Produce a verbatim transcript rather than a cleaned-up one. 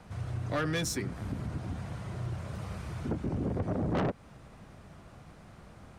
are missing.